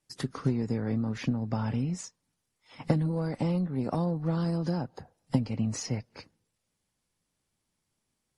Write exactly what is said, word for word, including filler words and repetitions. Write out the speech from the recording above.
to clear their emotional bodies, and who are angry, all riled up and getting sick.